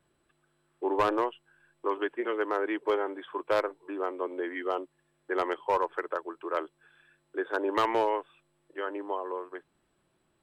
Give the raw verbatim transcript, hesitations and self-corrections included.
urbanos, los vecinos de Madrid puedan disfrutar, vivan donde vivan, de la mejor oferta cultural. Les animamos, yo animo a los vecinos